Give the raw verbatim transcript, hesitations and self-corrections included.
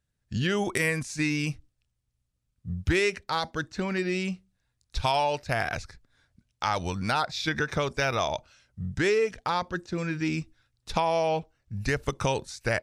U N C, big opportunity, tall task. I will not sugarcoat that at all. Big opportunity, tall, difficult sta-